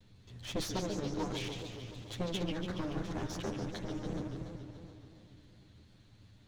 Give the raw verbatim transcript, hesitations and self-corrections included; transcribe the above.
She suddenly blushed, changing her color faster than could.